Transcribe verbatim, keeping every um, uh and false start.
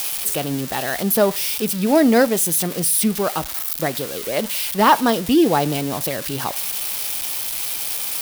it's getting you better. And so if your nervous system is super upregulated, that might be why manual therapy helps.